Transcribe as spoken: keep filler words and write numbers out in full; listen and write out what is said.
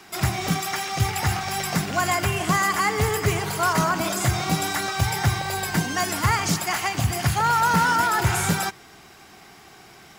ولا ليها قلبي خالص ملهاش تحب خالص